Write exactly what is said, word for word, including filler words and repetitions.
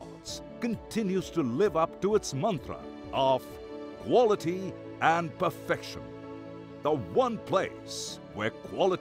continues to live up to its mantra of quality and perfection. The one place where quality